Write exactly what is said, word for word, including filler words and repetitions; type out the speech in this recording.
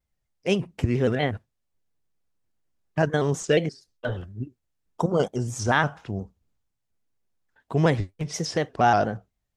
É incrível, né? Cada um segue sua vida. Como é exato, como a gente se separa.